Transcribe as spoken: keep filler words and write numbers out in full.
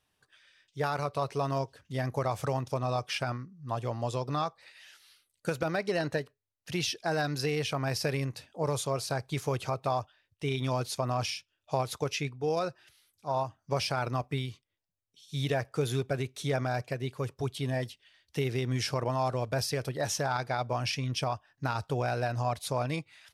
járhatatlanok, ilyenkor a frontvonalak sem nagyon mozognak. Közben megjelent egy friss elemzés, amely szerint Oroszország kifogyhat a té nyolcvanas harckocsikból, a vasárnapi hírek közül pedig kiemelkedik, hogy Putyin egy tévéműsorban arról beszélt, hogy esze ágában sincs a NATO ellen harcolni.